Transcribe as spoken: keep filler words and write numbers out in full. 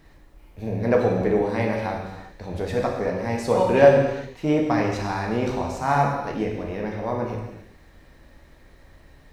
งั้นเดี๋ยวผมไปดูให้นะครับเดี๋ยวผมจะช่วยตักเตือนให้ส่วนเรื่องที่ไปช้านี่ขอทราบละเอียดกว่านี้ได้ไหมครับว่ามันเห็น